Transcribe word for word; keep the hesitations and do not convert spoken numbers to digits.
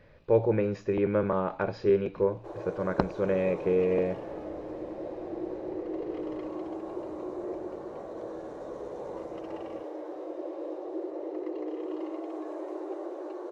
poco mainstream, ma Arsenico è stata una canzone che